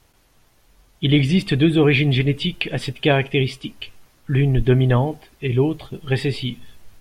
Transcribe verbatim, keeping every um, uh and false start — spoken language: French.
Il existe deux origines génétiques à cette caractéristique, l'une dominante et l'autre récessive.